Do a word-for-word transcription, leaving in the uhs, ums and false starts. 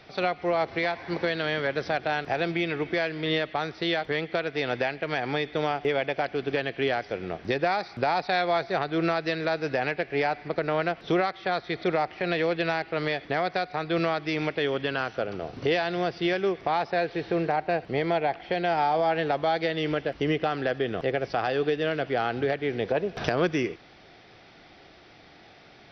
සරක් පුරා ක්‍රියාත්මක වෙන මේ වැඩසටහන ආරම්භීන රුපියල් මිලියන පන්සීයක් වෙන් කර තියෙනවා. දැනටම ඇමතිතුමා මේ වැඩ කටයුතු ගැන ක්‍රියා කරනවා. දෙදාස් දාසය වාසී හඳුන්වා දෙන ලද දැනට ක්‍රියාත්මක නොවන සුරක්ෂා ශිශු රක්ෂණ යෝජනා ක්‍රමය නැවතත් හඳුන්වා දීමට යෝජනා කරනවා. ඒ අනුව සියලු පාසල් ශිෂ්‍යුන්ට මෙම රක්ෂණ ආවාරණය ලබා ගැනීමට හිමිකම් ලැබෙනවා. ඒකට සහයෝගය දෙනවා අපි ආණ්ඩුව හැටියට නේ කරේ. කැමතියි.